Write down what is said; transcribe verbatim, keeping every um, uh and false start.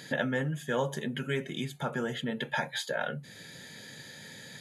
Amin failed to integrate the East population into Pakistan.